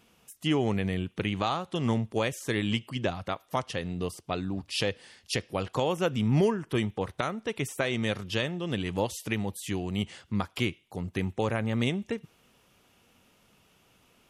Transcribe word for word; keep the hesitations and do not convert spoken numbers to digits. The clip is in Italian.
Questione nel privato non può essere liquidata facendo spallucce. C'è qualcosa di molto importante che sta emergendo nelle vostre emozioni, ma che contemporaneamente